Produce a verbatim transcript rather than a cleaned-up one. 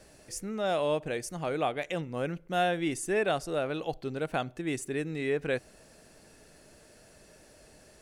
Og Prøysen har jo laget enormt med viser, altså det er vel åtte hundre og femti viser i den nye Prøysen.